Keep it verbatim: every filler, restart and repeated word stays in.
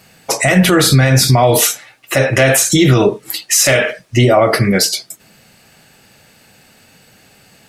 enters man's mouth, that, that's evil, said the alchemist.